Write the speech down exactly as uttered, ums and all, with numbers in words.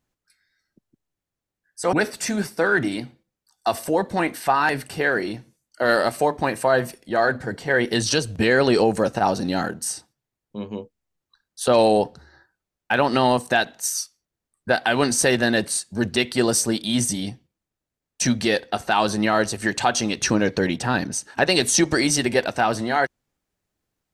So with two thirty, a four point five carry or a four point five yard per carry is just barely over a thousand yards. Mm-hmm. So I don't know if that's that. I wouldn't say then it's ridiculously easy to get a thousand yards if you're touching it two hundred thirty times. I think it's super easy to get a thousand yards.